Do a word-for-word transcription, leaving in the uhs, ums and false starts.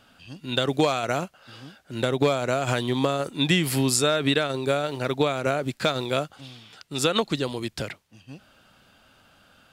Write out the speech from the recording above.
ndarwara ndarwara hanyuma ndivuza biranga nkarwara bikanga nza no kujya mu bitaro